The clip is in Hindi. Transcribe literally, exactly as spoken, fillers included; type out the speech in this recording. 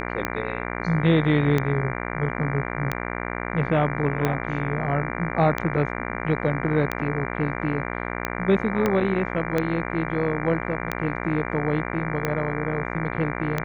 सकते हैं। जी जी जी जी बिल्कुल बिल्कुल। जैसे आप बोल रहे हैं हाँ कि आठ आठ से दस जो कंट्री रहती है वो खेलती है, बेसिकली वही है, सब वही है कि जो वर्ल्ड कप में खेलती है तो वही टीम वगैरह वगैरह उसी में खेलती है।